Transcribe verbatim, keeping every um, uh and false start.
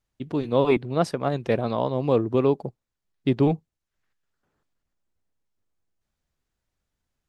Y pues no, y tú una semana entera, no, no, me vuelvo loco. ¿Y tú?